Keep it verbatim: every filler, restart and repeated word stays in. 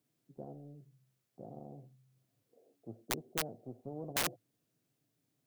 dann, da, du stehst ja, du so ein Reich